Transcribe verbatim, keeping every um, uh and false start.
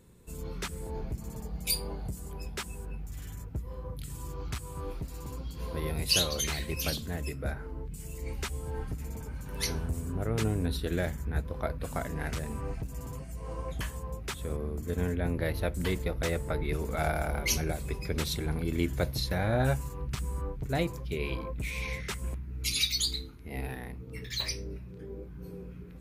O, yung isa o, nalipad na, diba? So, marunong na sila, natuka-tuka na rin. So, ganun lang guys, update ko kaya pag uh, malapit ko na silang ilipat sa light cage. Yan.